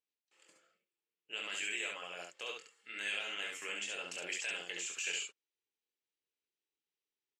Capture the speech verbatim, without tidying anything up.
La majoria, malgrat tot, neguen la influència del davista en aquells successos.